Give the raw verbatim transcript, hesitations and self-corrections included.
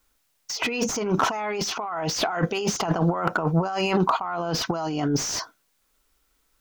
Streets in Clary's Forest are based on the work of William Carlos Williams.